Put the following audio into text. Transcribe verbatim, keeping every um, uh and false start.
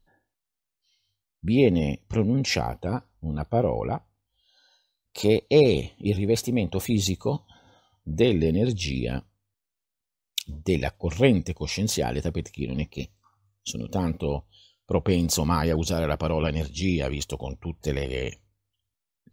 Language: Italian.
viene pronunciata una parola che è il rivestimento fisico dell'energia della corrente coscienziale Tapet-Kiron, che sono tanto propenso mai a usare la parola energia, visto con tutte le